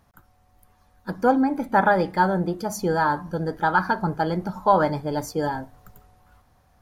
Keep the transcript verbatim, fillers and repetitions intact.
Actualmente está radicado en dicha ciudad donde trabaja con talentos jóvenes de la ciudad.